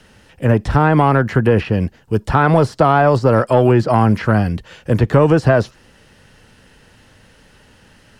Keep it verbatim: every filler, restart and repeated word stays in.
in a time-honored tradition with timeless styles that are always on trend. And Tecovas has